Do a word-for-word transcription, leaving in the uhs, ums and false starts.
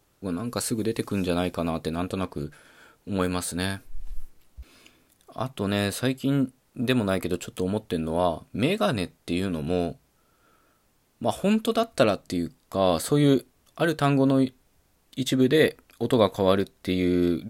なんかすぐ出てくんじゃないかなってなんとなく思いますね。あとね、最近でもないけどちょっと思ってんのは、メガネっていうのも、まあ本当だったらっていうか、そういうある単語の一部で音が変わるっていう